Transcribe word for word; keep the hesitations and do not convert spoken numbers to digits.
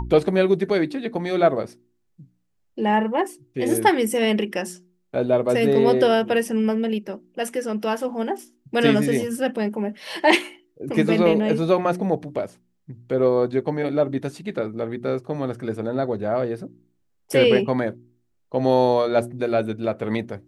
¿Tú has comido algún tipo de bicho? Yo he comido larvas. Larvas. Esas Sí, también se ven ricas. las larvas Se ven como todas, de... parecen un masmelito. Las que son todas ojonas. Bueno, Sí, no sí, sé si sí. esas se pueden comer. Es que Un esos son, veneno esos ahí. son más como pupas. Pero yo he comido larvitas chiquitas, larvitas como las que le salen la guayaba y eso, que se pueden Sí. comer. Como las de las de la termita.